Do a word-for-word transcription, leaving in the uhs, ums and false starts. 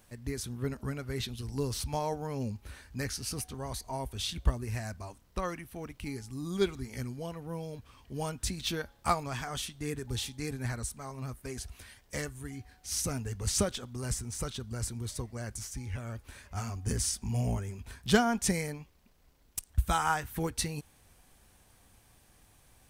I did some reno renovations with a little small room next to Sister Ross' office. She probably had about thirty, forty kids literally in one room, one teacher. I don't know how she did it, but she did it and had a smile on her face every Sunday. But such a blessing, such a blessing. We're so glad to see her um, this morning. John ten, five, fourteen.